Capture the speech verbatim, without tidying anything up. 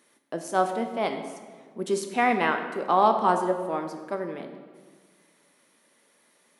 of self-defense, which is paramount to all positive forms of government.